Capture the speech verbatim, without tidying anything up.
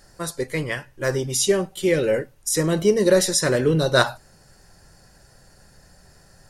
Más pequeña, la división Keeler se mantiene gracias a la luna Dagny.